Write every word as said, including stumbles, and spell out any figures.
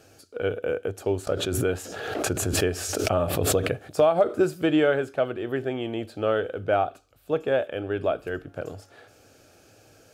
A, a tool such as this to, to test uh, for flicker. So I hope this video has covered everything you need to know about flicker and red light therapy panels.